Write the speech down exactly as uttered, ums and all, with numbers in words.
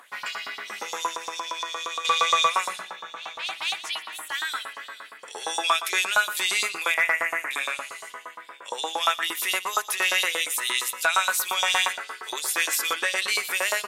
Oh, ma que la vie moi, oh, ma vie fait beauté existence moi, oh c'est soleil l'hiver